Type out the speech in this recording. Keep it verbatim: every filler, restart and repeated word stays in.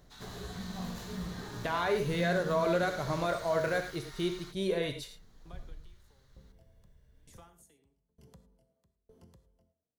Die hair रोलरक हमर ऑर्डरक स्थिति की अछि?